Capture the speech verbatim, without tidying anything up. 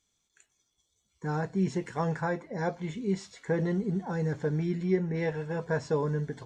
Da diese Krankheit erblich ist, können in einer Familie mehrere Personen betroffen